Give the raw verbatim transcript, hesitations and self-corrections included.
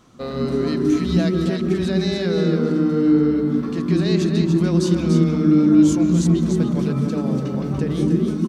Euh, et puis il y a quelques années, euh, quelques années j'ai découvert aussi le, le, le son cosmique en fait, quand j'habitais en, en Italie.